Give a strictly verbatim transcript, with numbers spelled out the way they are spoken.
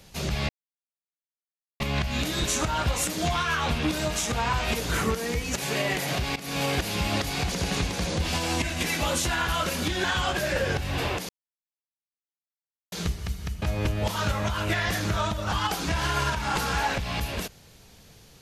Drive us wild, we'll drive you crazy. You keep on shouting louder. Wanna rock and roll all night.